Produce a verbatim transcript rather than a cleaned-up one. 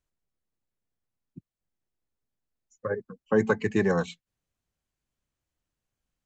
فايتك فايتك كتير يا باشا.